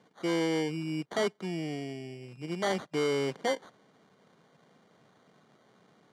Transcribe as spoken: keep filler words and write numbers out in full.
で、タイプ塗り直して、